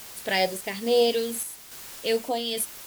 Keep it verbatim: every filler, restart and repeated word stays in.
Praia dos Carneiros. Eu conheço